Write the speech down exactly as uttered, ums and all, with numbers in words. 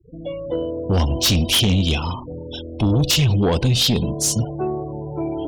望尽天涯，不见我的影子。